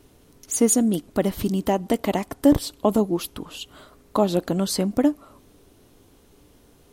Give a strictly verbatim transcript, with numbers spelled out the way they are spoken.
S'és amic per afinitat de caràcters o de gustos, cosa que no sempre